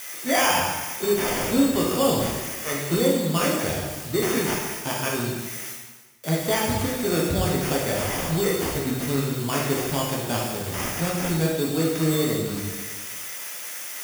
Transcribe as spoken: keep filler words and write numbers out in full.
Yeah, it's super cool. And Glen Mica, this is, I, I mean, at that particular point, it's like a switch in between Micah's talking about the destruction of the wicked and